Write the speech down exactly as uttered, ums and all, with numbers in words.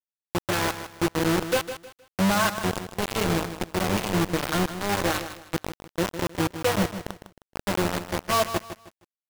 ma vedremo sicuramente ancora